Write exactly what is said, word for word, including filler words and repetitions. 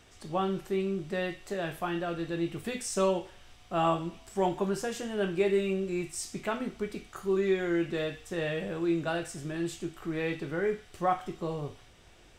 It's one thing that I find out that I need to fix. So um, from conversation that I'm getting, it's becoming pretty clear that uh, we in Galaxy's managed to create a very practical